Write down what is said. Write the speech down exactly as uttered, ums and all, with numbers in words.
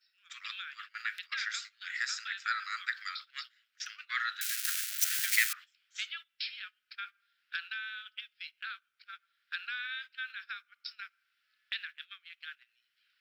طالما المنهج اتناشر سنة يحس انك فعلا عندك معلومة مش مجرد ان انت بتكبر.